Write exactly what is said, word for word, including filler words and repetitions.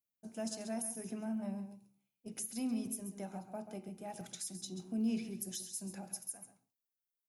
судлаач Ирас Сулеймановыг экстремизмтэй холбоотой гэд ял өгчихсөн чинь хүний эрхийг зөрчсөн тооцогдсон.